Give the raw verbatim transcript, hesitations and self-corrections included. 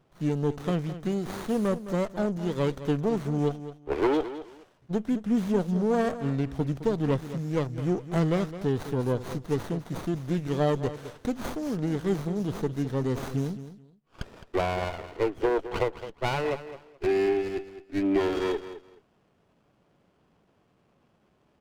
qui est notre invité ce matin en direct. Bonjour. Bonjour. Depuis plusieurs mois, les producteurs de la filière bio alertent sur leur situation qui se dégrade. Quelles sont les raisons de cette dégradation? La raison principale est une